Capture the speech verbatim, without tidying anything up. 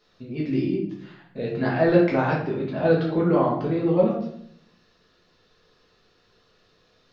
من ايد لايد، اتنقلت لحد اتنقلت كله عن طريق الغلط.